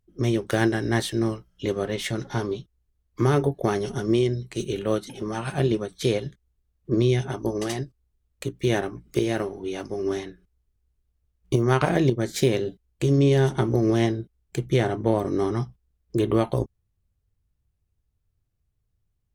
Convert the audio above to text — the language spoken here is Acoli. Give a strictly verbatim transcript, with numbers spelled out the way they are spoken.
me Uganda National Liberation Army ma gukwanyo Amin ki i loc i mwaka alip acel mia abongwen ki pyera wiye abongwen. I mwaka alip acel ki mia abongwen ki pyera aboro nono gidwoko